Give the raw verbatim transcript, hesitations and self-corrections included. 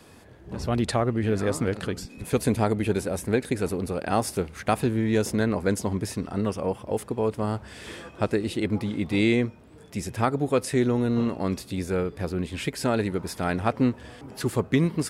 Das waren die Tagebücher des Ersten Weltkriegs. vierzehn Tagebücher des Ersten Weltkriegs, also unsere erste Staffel, wie wir es nennen, auch wenn es noch ein bisschen anders auch aufgebaut war, hatte ich eben die Idee, diese Tagebucherzählungen und diese persönlichen Schicksale, die wir bis dahin hatten, zu verbinden